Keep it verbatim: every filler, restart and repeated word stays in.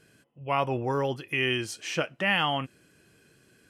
while the world is shut down,